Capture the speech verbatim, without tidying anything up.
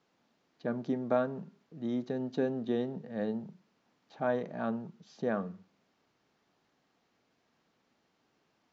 Cheo Kim Ban Lee Zhen Zhen Jane and Chia Ann Siang